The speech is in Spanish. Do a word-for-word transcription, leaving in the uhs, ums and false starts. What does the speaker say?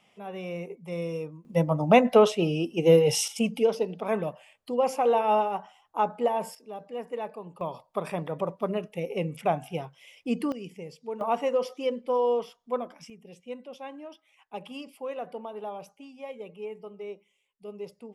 La de de de monumentos y y de sitios en por ejemplo, tú vas a la a Place la Place de la Concorde, por ejemplo, por ponerte en Francia, y tú dices, bueno, hace doscientos, bueno, casi trescientos años, aquí fue la toma de la Bastilla y aquí es donde donde estuvo